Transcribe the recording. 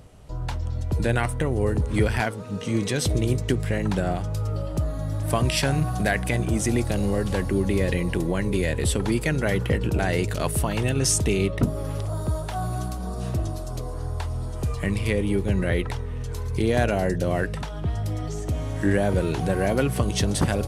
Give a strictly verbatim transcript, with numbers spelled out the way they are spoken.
Then afterward you have you just need to print the function that can easily convert the two D array into one D array. So we can write it like a final state, and here you can write arr dot revel. The revel functions help